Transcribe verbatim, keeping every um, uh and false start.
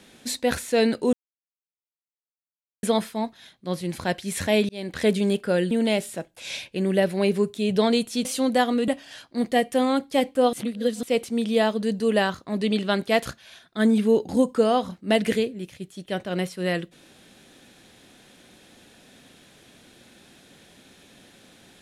douze personnes au enfants dans une frappe israélienne près d'une école Younes. Et nous l'avons évoqué dans les titres d'armes ont atteint quatorze virgule sept milliards de dollars en deux mille vingt-quatre, un niveau record malgré les critiques internationales.